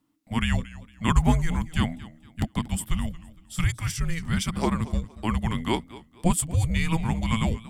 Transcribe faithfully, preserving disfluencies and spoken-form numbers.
మరియు నడుభంగి నృత్యం యొక్క దుస్తులు శ్రీకృష్ణుని వేషధారణకు అనుగుణంగా పసుపు నీలం రంగులలో